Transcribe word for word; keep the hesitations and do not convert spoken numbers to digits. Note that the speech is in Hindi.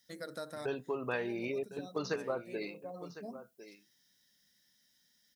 नहीं करता था, बिल्कुल भाई, तो ये बहुत बिल्कुल ज़्यादा सही बात कही, बिल्कुल क्या सही बोलते हैं? बात कही।